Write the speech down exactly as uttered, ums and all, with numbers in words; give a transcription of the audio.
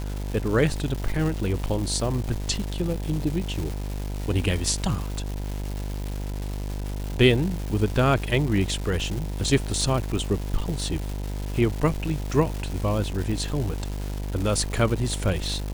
that rested apparently upon some particular individual when he gave a start. Then, with a dark, angry expression, as if the sight was repulsive, he abruptly dropped the visor of his helmet, and thus covered his face